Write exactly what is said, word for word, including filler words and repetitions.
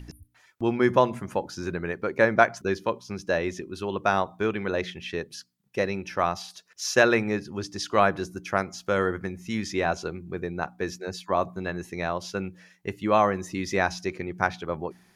We'll move on from Foxes in a minute, but going back to those Foxtons days, it was all about building relationships, getting trust. Selling is, was described as the transfer of enthusiasm within that business rather than anything else. And if you are enthusiastic and you're passionate about what